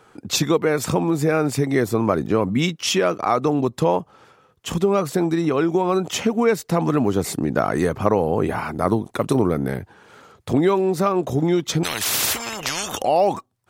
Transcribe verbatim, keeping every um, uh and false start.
직업의 섬세한 세계에서는 말이죠. 미취학 아동부터 초등학생들이 열광하는 최고의 스타분을 모셨습니다. 예, 바로 야 나도 깜짝 놀랐네. 동영상 공유 채널 십육억